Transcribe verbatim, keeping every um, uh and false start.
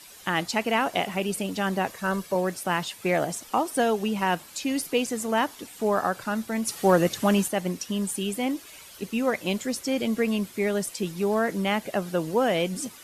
Uh, check it out at HeidiSt.John.com forward slash fearless. Also, we have two spaces left for our conference for the twenty seventeen season. If you are interested in bringing Fearless to your neck of the woods,